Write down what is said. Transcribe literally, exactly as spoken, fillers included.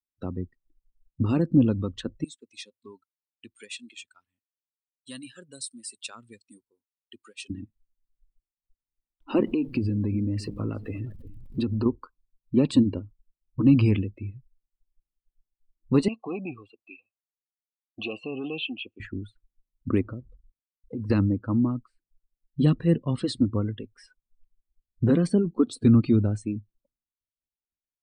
मुताबिक भारत में लगभग छत्तीस प्रतिशत लोग डिप्रेशन के शिकार हैं, यानी हर दस में से चार व्यक्तियों को डिप्रेशन है। हर एक की जिंदगी में ऐसे पल आते हैं जब दुख या चिंता उन्हें घेर लेती है। वजह कोई भी हो सकती है, जैसे रिलेशनशिप इश्यूज, ब्रेकअप, एग्जाम में कम मार्क्स या फिर ऑफिस में पॉलिटिक्स। दरअसल कुछ दिनों की उदासी